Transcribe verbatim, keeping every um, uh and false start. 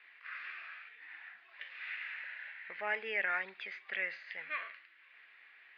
валера антистрессы